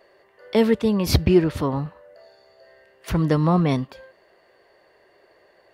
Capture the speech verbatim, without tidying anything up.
Everything is beautiful from the moment